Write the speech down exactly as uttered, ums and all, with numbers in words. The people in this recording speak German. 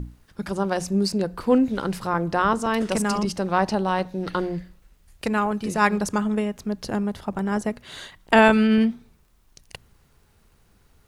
Ich wollte gerade sagen, weil es müssen ja Kundenanfragen da sein, dass genau. die dich dann weiterleiten an... Genau, und die, die sagen, das machen wir jetzt mit, äh, mit Frau Banasek. Ähm,